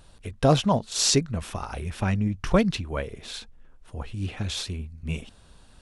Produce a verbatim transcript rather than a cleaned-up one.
It does not signify if I knew twenty ways, for he has seen me.